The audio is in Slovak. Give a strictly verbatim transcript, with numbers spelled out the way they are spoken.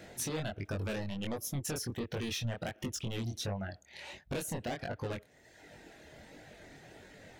napríklad verejnej nemocnice, sú tieto riešenia prakticky neviditeľné. Presne tak, ako lek